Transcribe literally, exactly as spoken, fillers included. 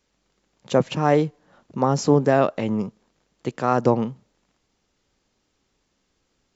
Japchae Masoor Dal and Tekkadon